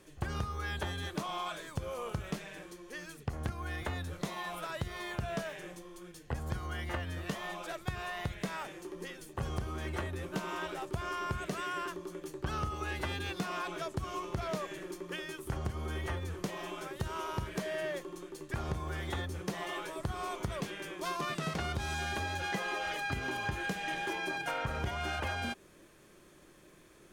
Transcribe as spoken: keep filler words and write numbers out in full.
doing it in Hollywood. He's doing it in Zaire. He's doing it in Jamaica. He's doing it in Alabama. Doing it in Acapulco. He's doing it in Miami. Doing it in Morocco.